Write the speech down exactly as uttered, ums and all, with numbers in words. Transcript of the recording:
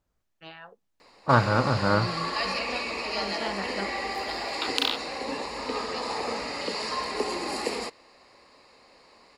แล้วอ่าฮะอ่าฮะเออใช่แล้วแล้ว